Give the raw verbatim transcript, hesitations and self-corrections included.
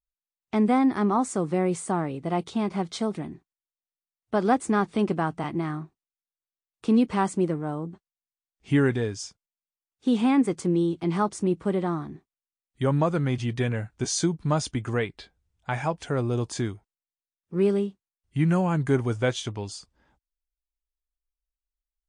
And then I'm also very sorry that I can't have children. But let's not think about that now. Can you pass me the robe? Here it is. He hands it to me and helps me put it on. Your mother made you dinner, the soup must be great. I helped her a little too. Really? You know I'm good with vegetables.